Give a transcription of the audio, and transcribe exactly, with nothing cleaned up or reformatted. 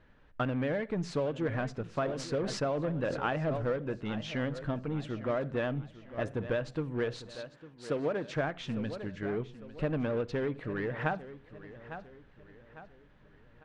An American soldier has to fight so seldom that I have heard that the insurance companies regard them as the best of risks. So what attraction, Mister Drew, can a military career have?